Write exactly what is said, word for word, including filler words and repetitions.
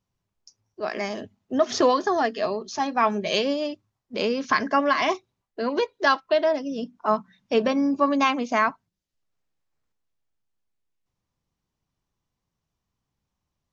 gọi là núp xuống xong rồi kiểu xoay vòng để để phản công lại ấy. Mình không biết đọc cái đó là cái gì. Ờ thì bên vô Minh Nam thì sao?